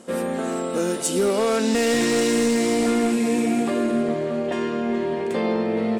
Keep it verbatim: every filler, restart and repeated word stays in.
but your name.